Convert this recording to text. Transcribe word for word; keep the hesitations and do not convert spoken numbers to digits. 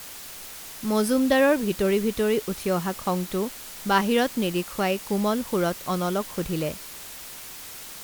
মজুমদাৰৰ ভিতৰি ভিতৰি উঠি অহা খংটো বাহিৰত নেদেখুৱাই কোমল সুৰত অনলক সুধিলে